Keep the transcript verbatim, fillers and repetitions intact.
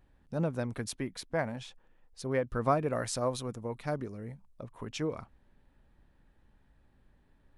None of them could speak Spanish, so we had provided ourselves with a vocabulary of Quechua.